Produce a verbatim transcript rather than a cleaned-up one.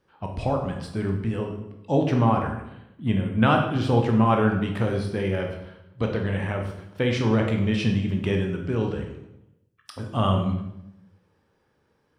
apartments that are built ultra modern. You know, not just ultra modern because they have, but they're going to have facial recognition to even get in the building. Um,